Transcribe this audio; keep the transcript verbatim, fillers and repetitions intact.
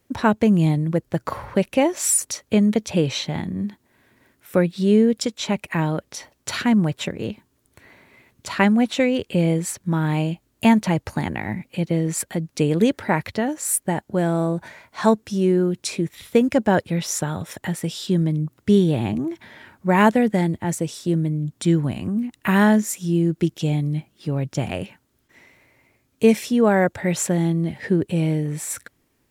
popping in with the quickest invitation for you to check out Time Witchery. Time Witchery is my anti-planner. It is a daily practice that will help you to think about yourself as a human being rather than as a human doing as you begin your day. If you are a person who is